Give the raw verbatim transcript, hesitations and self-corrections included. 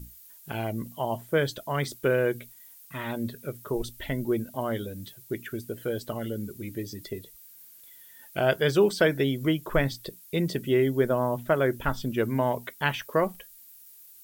um, our first iceberg, and of course Penguin Island, which was the first island that we visited. Uh, there's also the request interview with our fellow passenger Mark Ashcroft.